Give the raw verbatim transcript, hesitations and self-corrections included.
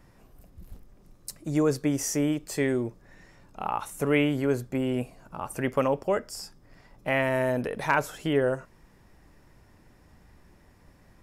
U S B C to uh, three U S B uh, three point oh ports, and it has here